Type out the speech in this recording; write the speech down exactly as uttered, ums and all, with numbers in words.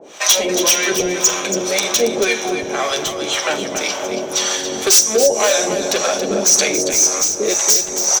For small island uh, states, it's